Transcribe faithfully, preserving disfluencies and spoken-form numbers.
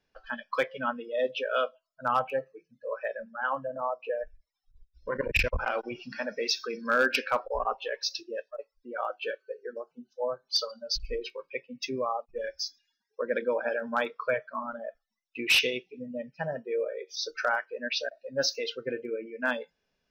kind of clicking on the edge of an object. We can go ahead and round an object. We're going to show how we can kind of basically merge a couple objects to get like the object that you're looking for. So in this case, we're picking two objects. We're going to go ahead and right click on it, do shaping, and then kind of do a subtract, intersect. In this case, we're going to do a unite.